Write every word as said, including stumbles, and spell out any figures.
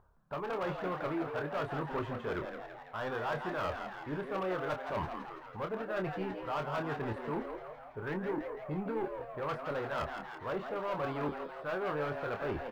తమిళ వైష్ణవ కవి హరిదాసును పోషించారు. ఆయన రాసిన ఇరుసమయ విలక్షం మొదటి దానికి ప్రాధాన్యతనిస్తూ రెండు హిందూ వ్యవస్థలైన వైష్ణవ మరియు శైవ వ్యవస్థలపై